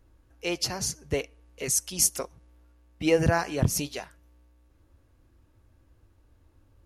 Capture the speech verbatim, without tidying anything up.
hechas de esquisto, piedra y arcilla.